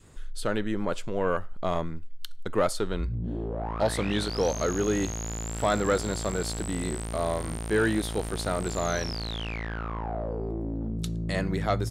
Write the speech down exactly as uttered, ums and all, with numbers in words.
starting to be much more um, aggressive and also musical. I really find the resonance on this to be um, very useful for sound design. And we have this